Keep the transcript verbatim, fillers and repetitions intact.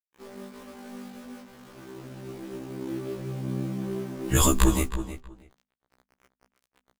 Le repos n'est